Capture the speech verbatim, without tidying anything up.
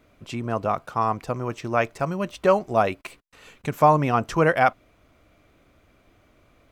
gmail dot com. Tell me what you like. Tell me what you don't like. You can follow me on Twitter at